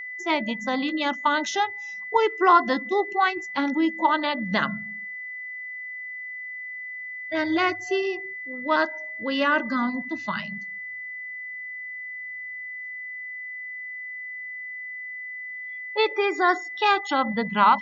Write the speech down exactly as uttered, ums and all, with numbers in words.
said it's a linear function, we plot the two points and we connect them. Then let's see what we are going to find. It is a sketch of the graph